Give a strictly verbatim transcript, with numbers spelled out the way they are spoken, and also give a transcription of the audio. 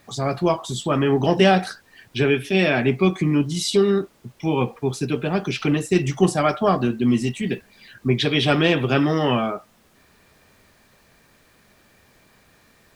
conservatoire, que ce soit même au Grand Théâtre. J'avais fait à l'époque une audition pour, pour cet opéra que je connaissais du conservatoire de, de mes études, mais que j'avais jamais vraiment... Euh,